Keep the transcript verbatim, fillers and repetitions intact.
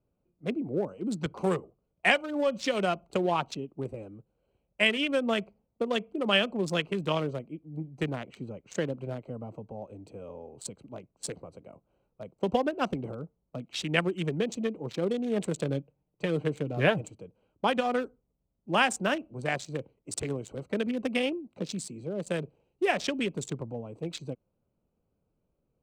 maybe more. It was the crew. Everyone showed up to watch it with him. And even like, but like, you know, my uncle was like, his daughter's like, did not, she's like straight up did not care about football until six, like six months ago. Like football meant nothing to her. Like she never even mentioned it or showed any interest in it. Taylor Swift showed up yeah. interested. My daughter last night was asked, she said, is Taylor Swift going to be at the game? Because she sees her. I said, yeah, she'll be at the Super Bowl, I think. She's like,